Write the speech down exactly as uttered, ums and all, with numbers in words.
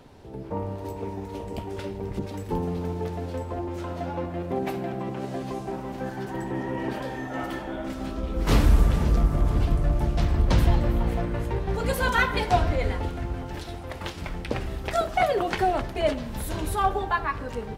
Porque só vai ter campeira. Campeira, campeira. Só vão para cá campeira.